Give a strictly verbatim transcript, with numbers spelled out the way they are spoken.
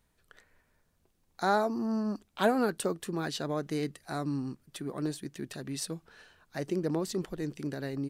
Um, I don't want to talk too much about that, um, to be honest with you, Tabiso. I think the most important thing that I